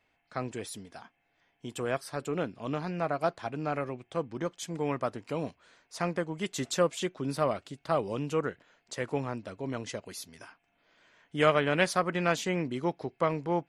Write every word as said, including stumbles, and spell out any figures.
강조했습니다. 이 조약 사 조는 어느 한 나라가 다른 나라로부터 무력 침공을 받을 경우 상대국이 지체 없이 군사와 기타 원조를 제공한다고 명시하고 있습니다. 이와 관련해 사브리나 싱 미국 국방부